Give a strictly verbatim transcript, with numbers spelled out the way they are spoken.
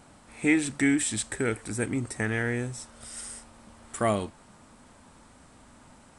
His goose is cooked. Does that mean ten areas? Probably.